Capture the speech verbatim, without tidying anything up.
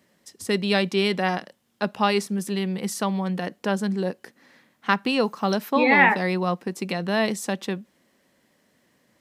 So the idea that a pious Muslim is someone that doesn't look happy or colourful yeah. or very well put together is such a